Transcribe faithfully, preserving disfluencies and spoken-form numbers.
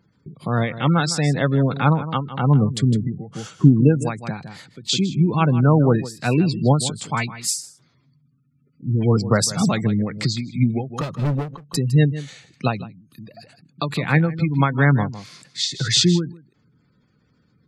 All right, I'm not saying everyone. I don't. I'm, I don't know too many people who live like that. But you, you ought to know what it's at least once or twice. What his breath smells like in the morning, because you, you woke up. You woke up to him like. Okay, I know people. My grandma, she, she would.